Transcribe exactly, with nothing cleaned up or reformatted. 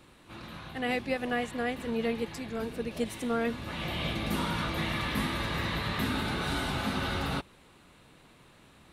And I hope you have a nice night and you don't get too drunk for the kids tomorrow.